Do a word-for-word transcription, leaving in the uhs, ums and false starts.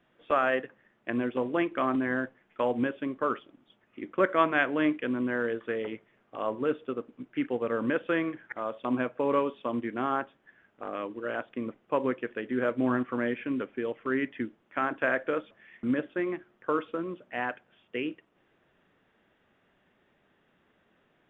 side, and there's a link on there called Missing Persons. You click on that link, and then there is a uh, list of the people that are missing. Uh, some have photos, some do not. Uh, we're asking the public, if they do have more information, to feel free to contact us. Missing persons at state